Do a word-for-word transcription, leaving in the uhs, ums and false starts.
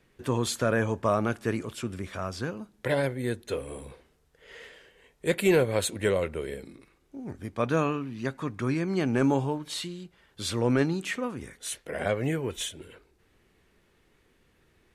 Toho starého pána, který odsud vycházel? Právě to. Jaký na vás udělal dojem? Vypadal jako dojemně nemohoucí, zlomený člověk. Správně, Watsone.